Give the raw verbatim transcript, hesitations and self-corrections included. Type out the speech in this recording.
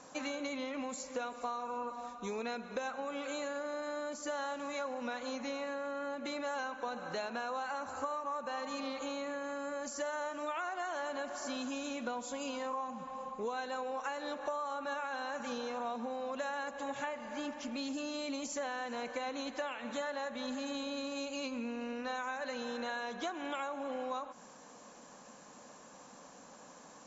يومئذ المستقر ينبأ الإنسان يومئذ بما قدم وأخر بل الإنسان على نفسه بصيرة ولو ألقى معاذيره لا تحرك به لسانك لتعجل به إن علينا جمعه